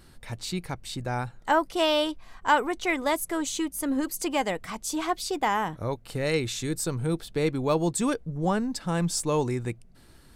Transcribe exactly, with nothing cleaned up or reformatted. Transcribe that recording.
같이 갑시다. Okay. Uh, Richard, let's go shoot some hoops together. 같이 합시다. Okay, shoot some hoops, baby. Well, we'll do it one time slowly. The